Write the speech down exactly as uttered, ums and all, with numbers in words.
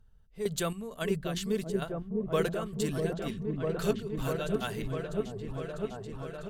हे जम्मू आणि काश्मीरच्या बडगाम जिल्ह्यातील खग भागात आहे.